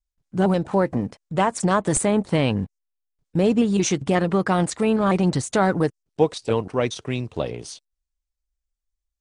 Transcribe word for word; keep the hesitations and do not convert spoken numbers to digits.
Though important, that's not the same thing. Maybe you should get a book on screenwriting to start with. Books don't write screenplays.